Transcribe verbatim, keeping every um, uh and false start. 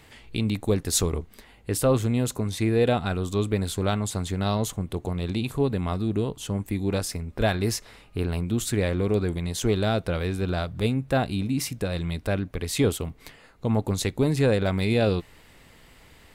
indicó el Tesoro. Estados Unidos considera a los dos venezolanos sancionados junto con el hijo de Maduro son figuras centrales en la industria del oro de Venezuela a través de la venta ilícita del metal precioso. Como consecuencia de la medida